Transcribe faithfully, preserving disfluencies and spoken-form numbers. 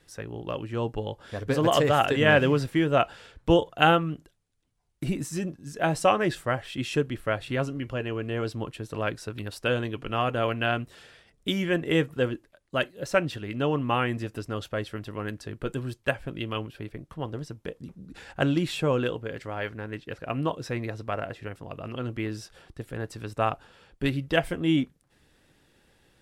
say, well, that was your ball. There's a, a lot of, tiff, of that. Yeah, we? there was a few of that. But um, he's in, uh, Sane's fresh. He should be fresh. He hasn't been playing anywhere near as much as the likes of you know Sterling or Bernardo. And um, even if there, like essentially, no one minds if there's no space for him to run into. But there was definitely moments where you think, come on, there is a bit. At least show a little bit of drive and energy. I'm not saying he has a bad attitude or anything like that. I'm not going to be as definitive as that. But he definitely.